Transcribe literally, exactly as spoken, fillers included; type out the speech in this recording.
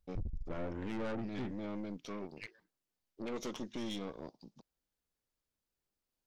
La réalité. Mais, mais en même temps, n'importe quel pays,